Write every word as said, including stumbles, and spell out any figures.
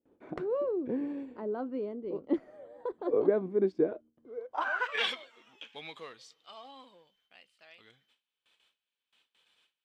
Woo! I love the ending. Oh, we haven't finished yet. One more chorus. Oh, right, sorry. Okay.